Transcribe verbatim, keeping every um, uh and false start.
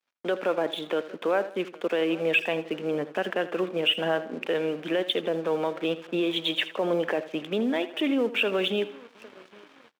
doprowadzić do sytuacji, w której mieszkańcy gminy Stargard również na tym bilecie będą mogli jeździć w komunikacji gminnej, czyli u przewoźników